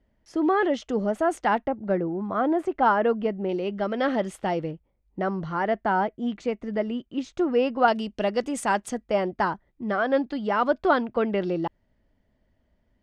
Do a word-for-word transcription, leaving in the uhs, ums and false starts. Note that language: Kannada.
ಸುಮಾರಷ್ಟು ಹೊಸ ಸ್ಟಾರ್ಟಪ್‌ಗಳು ಮಾನಸಿಕ ಆರೋಗ್ಯದ್ ಮೇಲೆ ಗಮನ ಹರಿಸ್ತಾ ಇವೆ. ನಮ್ ಭಾರತ ಈ ಕ್ಷೇತ್ರದಲ್ಲಿ ಇಷ್ಟು ವೇಗ್ವಾಗಿ ಪ್ರಗತಿ ಸಾಧ್ಸತ್ತೆ ಅಂತ ನಾನಂತೂ ಯಾವತ್ತೂ ಅನ್ಕೊಂಡಿರ್ಲಿಲ್ಲ.